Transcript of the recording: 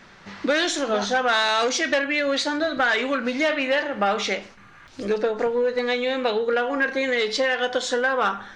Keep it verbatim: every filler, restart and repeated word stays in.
Behoz, goza, ba, hause berbio esan dut, ba, igual mila bider, ba, hause. Gero probu beten gainoen, ba, guk lagun artean etxera gatozela, ba,